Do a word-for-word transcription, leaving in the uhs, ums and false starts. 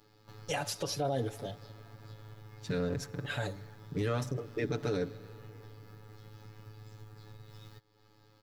いや、ちょっと知らないですね。知らないですかね。はい。ミラーさんっていう方が